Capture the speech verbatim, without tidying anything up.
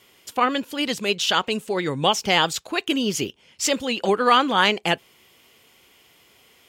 Farm and Fleet has made shopping for your must-haves quick and easy. Simply order online at